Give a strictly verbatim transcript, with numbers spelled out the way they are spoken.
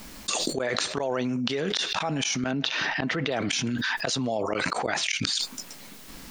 We're exploring guilt, punishment, and redemption as moral questions.